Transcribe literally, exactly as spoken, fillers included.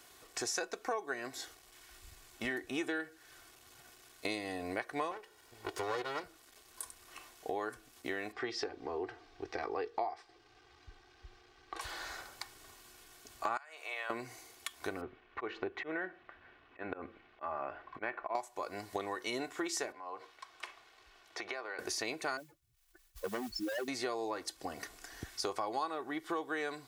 to set the programs, you're either in mech mode with the light on, or you're in preset mode with that light off. I am gonna push the tuner and the uh, mech off button when we're in preset mode together at the same time, and then you see all these yellow lights blink. So if I want to reprogram